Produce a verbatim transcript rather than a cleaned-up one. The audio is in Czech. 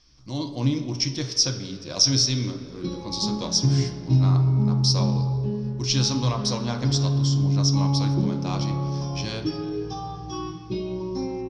No, on jim určitě chce být. Já si myslím, dokonce jsem to asi už možná napsal, určitě jsem to napsal v nějakém statusu, možná jsem to napsal i v komentáři, že